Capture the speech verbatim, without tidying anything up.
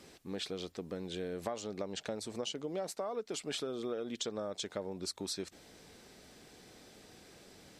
Myślę, że to będzie ważne dla mieszkańców naszego miasta, ale też myślę, że liczę na ciekawą dyskusję.